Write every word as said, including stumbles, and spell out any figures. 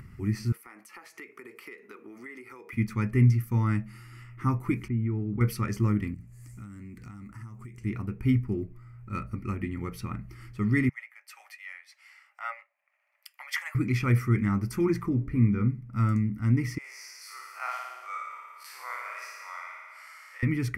Well, this is a fantastic bit of kit that will really help you to identify how quickly your website is loading and um, how quickly other people uh, are loading your website. So really, really good tool to use. Um, I'm just going to quickly show you through it now. The tool is called Pingdom, um, and this is... Let me just go